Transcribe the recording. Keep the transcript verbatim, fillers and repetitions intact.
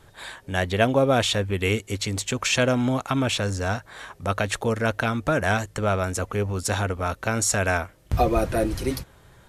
nagira ngo abashabire ekintu cyo kusharamu amashaza bakakikorera Kampala tebabanza kwebuza haruba kansara abatandikire